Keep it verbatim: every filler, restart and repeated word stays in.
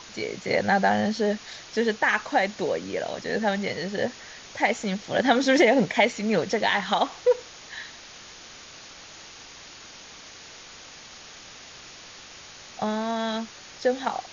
姐姐，那当然是就是大快朵颐了。我觉得他们简直是太幸福了，他们是不是也很开心你有这个爱好？嗯，真好。